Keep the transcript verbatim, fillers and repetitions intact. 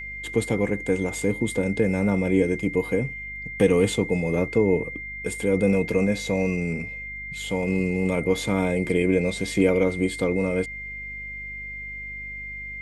respuesta correcta es la C, justamente enana amarilla de tipo G. Pero eso como dato, estrellas de neutrones son, son una cosa increíble. No sé si habrás visto alguna vez